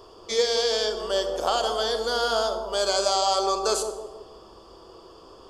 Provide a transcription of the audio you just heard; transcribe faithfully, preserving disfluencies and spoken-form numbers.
ये मैं घर में ना मेरा दाल दस